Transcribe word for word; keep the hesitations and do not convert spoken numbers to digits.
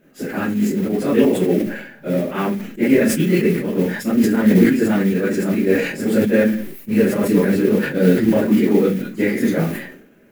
setkání s tou celou osobou a jak je ten speed dating, o to snadný seznámení nebo rychlý seznámení, takové seznámení, kde se posadíte někde v restauraci, organizuje to tlupa takových těch, jak se říká,